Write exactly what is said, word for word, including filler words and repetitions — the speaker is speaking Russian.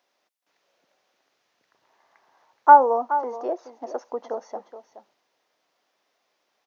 алло ты здесь я соскучился